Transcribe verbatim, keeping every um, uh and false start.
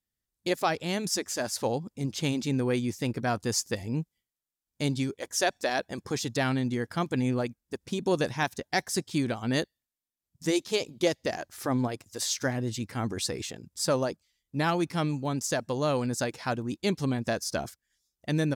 if I am successful in changing the way you think about this thing, and you accept that and push it down into your company, like the people that have to execute on it, they can't get that from like the strategy conversation. So like now we come one step below and it's like, how do we implement that stuff? And then the